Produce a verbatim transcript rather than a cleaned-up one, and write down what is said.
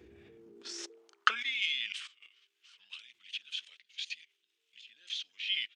قليل في المغرب اللي تينافسوا في هذا الستيل، اللي تينافسوا ماشي